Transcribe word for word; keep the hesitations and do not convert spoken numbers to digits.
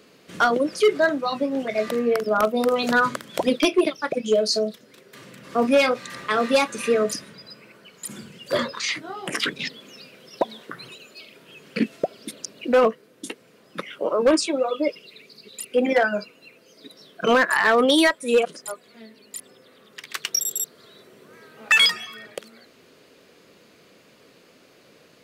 Uh, once you're done evolving whatever you're evolving right now, you pick me up at the Geoso. I'll be out, I'll be at the field. No. Bro, once you evolve it, give me the. I'm I'll meet you at the Geoso.